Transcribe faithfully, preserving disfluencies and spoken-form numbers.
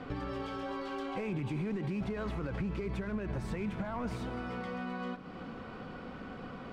Hey, did you hear the details for the P K tournament at the Sage Palace?